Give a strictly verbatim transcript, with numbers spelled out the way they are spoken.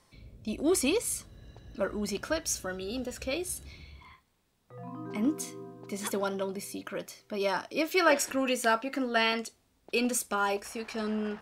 the Uzis, or Uzi clips for me in this case. And this is the one and only secret. But yeah, if you like screw this up, you can land in the spikes, you can